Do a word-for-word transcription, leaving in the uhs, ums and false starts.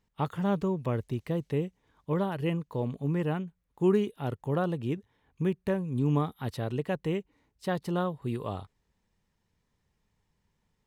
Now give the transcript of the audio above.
ᱟᱠᱷᱲᱟ ᱫᱚ ᱵᱟᱹᱲᱛᱤ ᱠᱟᱭᱛᱮ ᱚᱲᱟᱜ ᱨᱮᱱ ᱠᱚᱢ ᱩᱢᱮᱨᱟᱱ ᱠᱩᱲᱤ ᱟᱨ ᱠᱚᱲᱟ ᱞᱟᱹᱜᱤᱫ ᱢᱤᱫᱴᱟᱝ ᱧᱩᱢᱟᱝ ᱟᱪᱟᱨ ᱞᱮᱠᱟᱛᱮ ᱪᱟᱪᱟᱞᱟᱣ ᱦᱩᱭᱩᱜᱼᱟ ᱾